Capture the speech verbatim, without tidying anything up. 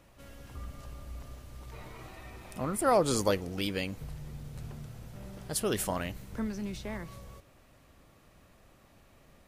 I wonder if they're all just, like, leaving. That's really funny. Prim is a new sheriff.